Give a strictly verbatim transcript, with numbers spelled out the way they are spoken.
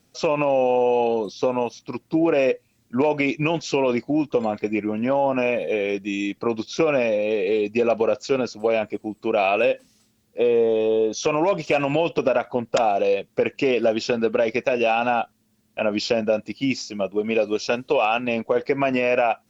Sono, sono strutture, luoghi non solo di culto, ma anche di riunione, eh, di produzione e, e di elaborazione, se vuoi anche culturale. Eh, sono luoghi che hanno molto da raccontare, perché la vicenda ebraica italiana è una vicenda antichissima, duemiladuecento anni, e in qualche maniera